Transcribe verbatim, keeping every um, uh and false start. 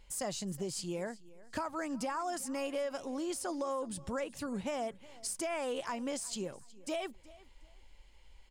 sessions this year, covering Dallas native Lisa Loeb's breakthrough hit, Stay, I Missed You. Dave